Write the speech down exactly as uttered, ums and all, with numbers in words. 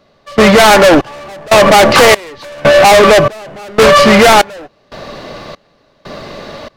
Luciano, about my cash, all about my Luciano.